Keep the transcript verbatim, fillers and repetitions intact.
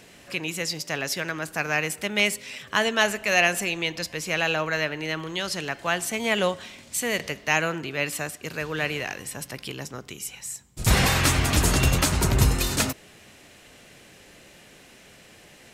que inicia su instalación a más tardar este mes, además de que darán seguimiento especial a la obra de Avenida Muñoz, en la cual señaló se detectaron diversas irregularidades. Hasta aquí las noticias.